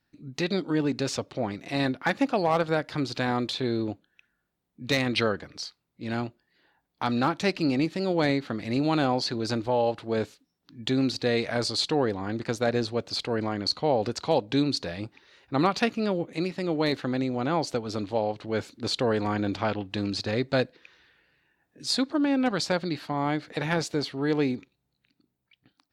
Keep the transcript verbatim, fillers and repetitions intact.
didn't really disappoint. And I think a lot of that comes down to Dan Jurgens. You know, I'm not taking anything away from anyone else who was involved with Doomsday as a storyline, because that is what the storyline is called. It's called Doomsday. And I'm not taking a- anything away from anyone else that was involved with the storyline entitled Doomsday, but Superman number seventy-five, it has this really